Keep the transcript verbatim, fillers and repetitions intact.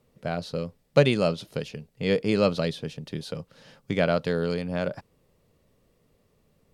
bass. So, but he loves fishing. He he loves ice fishing too. So we got out there early and had a